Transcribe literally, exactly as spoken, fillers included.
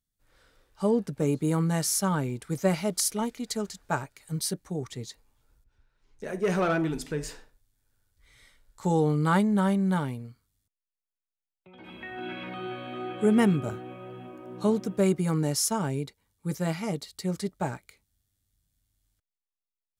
Hold the baby on their side with their head slightly tilted back and supported. Yeah, yeah, hello, ambulance, please. Call nine nine nine. Remember, hold the baby on their side with their head tilted back.